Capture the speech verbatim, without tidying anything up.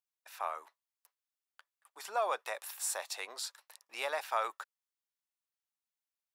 L F O. With lower depth settings, the L F O